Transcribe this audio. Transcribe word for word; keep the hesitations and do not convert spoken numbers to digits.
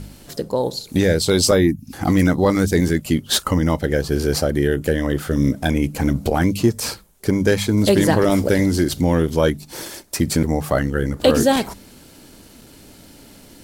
the goals. Yeah, so it's like, I mean, one of the things that keeps coming up, I guess, is this idea of getting away from any kind of blanket conditions exactly. being put on things. It's more of like teaching a more fine-grained approach. Exactly.